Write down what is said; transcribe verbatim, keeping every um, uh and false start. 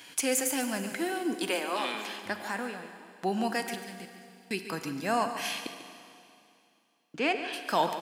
제에서 사용하는 표현이래요. 그러니까 괄호 열 모모가 들어있는 데도 있거든요. 그